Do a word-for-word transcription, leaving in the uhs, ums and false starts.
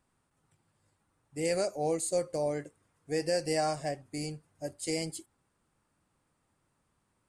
They were also told whether there had been a change